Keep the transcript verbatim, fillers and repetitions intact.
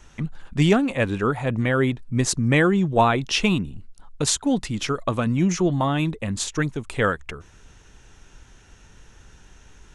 the young editor had married Miss Mary Y. Cheney, a schoolteacher of unusual mind and strength of character.